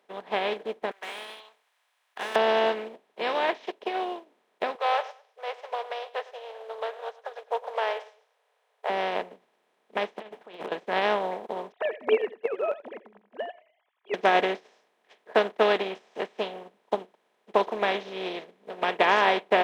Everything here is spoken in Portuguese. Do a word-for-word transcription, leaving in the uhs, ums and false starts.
no reggae também. Um, eu acho que eu, eu gosto nesse momento, assim, numas músicas um pouco mais, é, mais tranquilas, né? O, o, de vários cantores, assim, com um pouco mais de uma gaita.